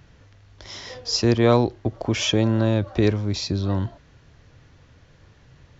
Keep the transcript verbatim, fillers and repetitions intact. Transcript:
сериал укушенная первый сезон